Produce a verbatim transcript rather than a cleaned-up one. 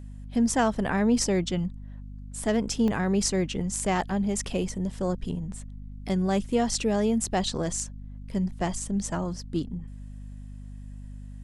Himself an army surgeon, seventeen army surgeons sat on his case in the Philippines, and like the Australian specialists, confessed themselves beaten.